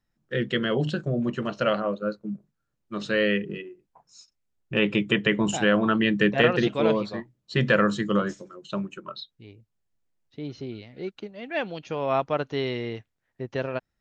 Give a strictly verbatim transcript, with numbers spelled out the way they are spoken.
El que me gusta es como mucho más trabajado, ¿sabes? Como, no sé, eh, eh, que, que te construya Ah, un ambiente terror tétrico, sí. psicológico. Sí, terror psicológico, me gusta mucho más. Sí, sí, sí. Es que no no es mucho aparte de terror.